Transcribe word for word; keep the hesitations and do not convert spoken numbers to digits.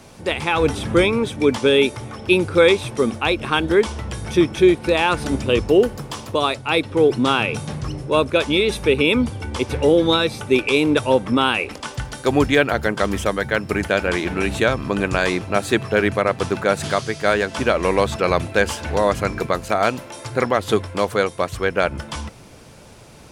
That Howard Springs would be increased from eight hundred to two thousand people by April, May. Well, I've got news for him. It's almost the end of May. Kemudian akan kami sampaikan berita dari Indonesia mengenai nasib dari para petugas K P K yang tidak lolos dalam tes wawasan kebangsaan, termasuk Novel Baswedan.